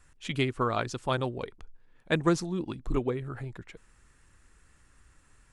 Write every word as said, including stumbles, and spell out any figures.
She gave her eyes a final wipe, and resolutely put away her handkerchief.